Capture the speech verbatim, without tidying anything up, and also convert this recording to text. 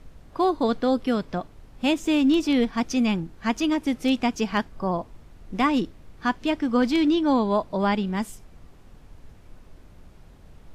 広報東京都へいせいにじゅうはちねんはちがつついたち発行だいはっぴゃくごじゅうにごうを終わります。